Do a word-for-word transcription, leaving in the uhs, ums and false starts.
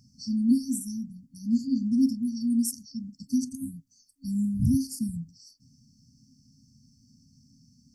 حنميها زيادة يعني احنا عندنا طبيعة هو نسأل حد أكلت ايه؟ أو رايح فين؟